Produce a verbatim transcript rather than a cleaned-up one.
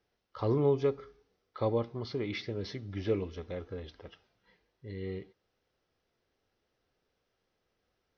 Kalın olacak. Kabartması ve işlemesi güzel olacak arkadaşlar. Ee,